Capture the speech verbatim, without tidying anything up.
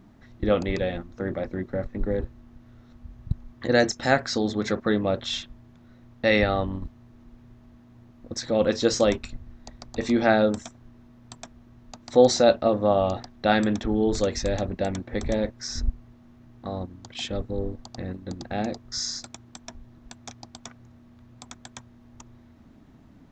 You don't need a um, three by three crafting grid. It adds Paxels, which are pretty much a, um, what's it called? It's just like, if you have full set of uh, diamond tools, like say I have a diamond pickaxe, um, shovel, and an axe.